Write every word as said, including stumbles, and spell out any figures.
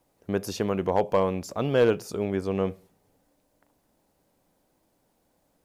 damit sich jemand überhaupt bei uns anmeldet, ist irgendwie so eine